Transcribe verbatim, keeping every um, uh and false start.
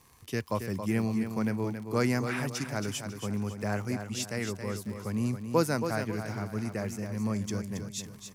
که غافلگیرمون میکنه و گاهی هم هر چی تلاش میکنیم و درهای بیشتری رو باز میکنیم، بازم تغییر و تحولی در ذهن ما ایجاد نمیشه.